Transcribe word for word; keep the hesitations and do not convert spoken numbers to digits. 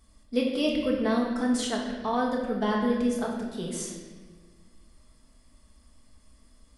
Lydgate could now construct all the probabilities of the case.